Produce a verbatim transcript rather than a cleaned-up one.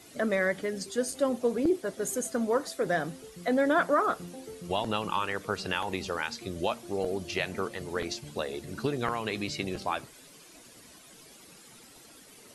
Americans just don't believe that the system works for them, and they're not wrong. Well-known on-air personalities are asking what role gender and race played, including our own A B C News Live